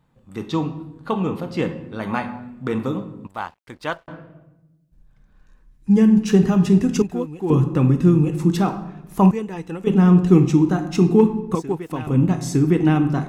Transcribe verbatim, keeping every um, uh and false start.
Việt Trung không ngừng phát triển lành mạnh, bền vững và thực chất. Nhân chuyến thăm chính thức Trung Quốc của Tổng Bí thư Nguyễn Phú Trọng, phóng viên Đài Tiếng nói Việt Nam thường trú tại Trung Quốc có cuộc phỏng vấn đại sứ Việt Nam tại